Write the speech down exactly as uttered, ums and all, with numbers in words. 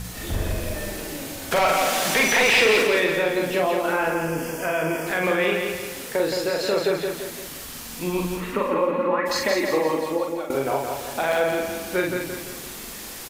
But be patient with uh, John and um, Emily, because they're sort of, sort of like skateboards, what they're not. Um, the, the,